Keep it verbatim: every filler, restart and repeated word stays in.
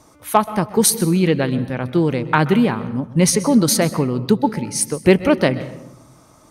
fatta costruire dall'imperatore Adriano nel secondo secolo dopo Cristo per proteggere